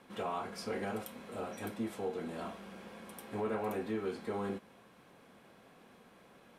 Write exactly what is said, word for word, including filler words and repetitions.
doc, so I got an uh, empty folder now. And what I want to do is go in